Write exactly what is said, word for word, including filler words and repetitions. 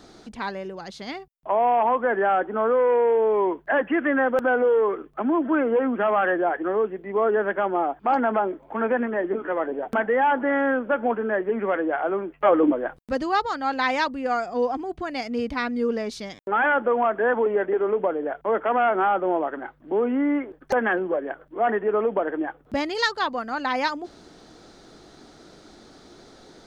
ထားလဲလို့ပါရှင်အော်ဟုတ်ကဲ့ဗျာကျွန်တော်တို့အဲ့ဖြစ်တဲ့ပတ်သက်လို့အမှုဖွင့်ရေးယူထားပါတယ်ဗျာကျွန်တော်တို့ဒီဒီဘောရဲစခန်းမှာပါနံပါတ်ခုနှစ်နဲ့ရေးယူထားပါတယ်ဗျာမတရားအသင်းစက်ကွန်တင်နဲ့ရေးယူထားပါတယ်ဗျာအလုံး၆လုံးပါဗျာဘယ်သူကပေါ့နော်လာရောက်ပြီးတော့ဟိုအမှုဖွင့်တဲ့အနေအထားမျိုးလဲရှင်ငါးရာသုံးကတဲဘူကြီးဒီလိုလုပ်ပါတယ်ဗျာဟုတ်ကဲ့ခမငါးရာသုံးပါခင်ဗျာဘူကြီးတက်နိုင်ဘူးပါဗျာဘာနေဒီလိုလုပ်ပါတယ်ခင်ဗျာဘယ်နည်းလောက်ကပေါ့နော်လာရောက်အမှု